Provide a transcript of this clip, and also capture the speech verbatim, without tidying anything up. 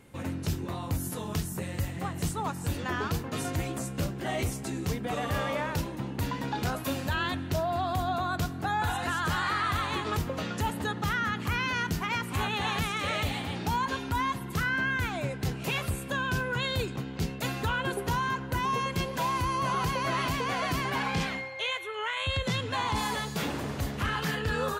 What sauce now? The street's the place to We better go. hurry up. Cause tonight for the first time, just about half past ten, for the first time in history, it's gonna start raining men. It's raining men. Hallelujah.